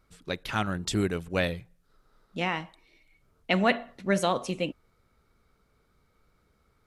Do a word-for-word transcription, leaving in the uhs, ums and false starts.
like counterintuitive way. Yeah. And what results do you think